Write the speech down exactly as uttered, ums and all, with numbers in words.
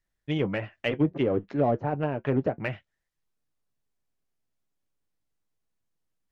นี่อยู่ไหมไอ้ก๋วยเตี๋ยวรอชาติหน้าเคยรู้จักไหม